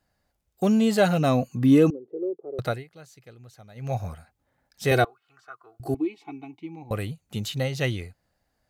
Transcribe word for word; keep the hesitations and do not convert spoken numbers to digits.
उननि जाहोनाव, बियो मोनसेल' भारतारि क्लासिकेल मोसानाय महर, जेराव हिंसाखौ गुबै सानदांथि महरै दिन्थिनाय जायो।